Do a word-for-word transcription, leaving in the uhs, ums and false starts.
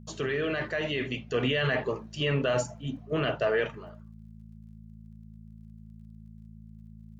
construida una calle victoriana con tiendas y una taberna.